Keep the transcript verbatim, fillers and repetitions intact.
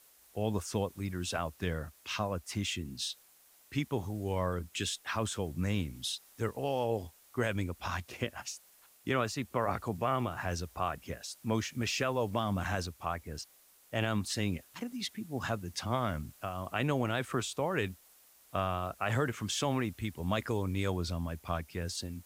all the thought leaders out there, politicians, people who are just household names, they're all grabbing a podcast. You know, I see Barack Obama has a podcast. Moshe, Michelle Obama has a podcast. And I'm saying, how do these people have the time? Uh, I know when I first started, uh, I heard it from so many people. Michael O'Neill was on my podcast, and